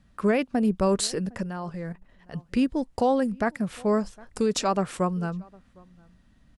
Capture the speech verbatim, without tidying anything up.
Great many boats in the canal here, and people calling back and forth to each other from them.